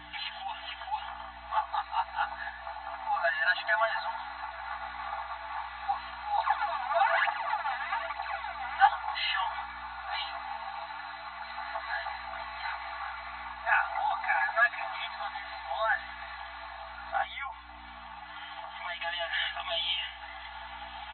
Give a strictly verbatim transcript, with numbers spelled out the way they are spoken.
Piscou, piscou. Pô, galera, acho que é mais um. Pô, pô. Tá no chão. Aí. Caramba, cara, não acredito quando ele explode. Saiu. Calma aí, galera, calma aí.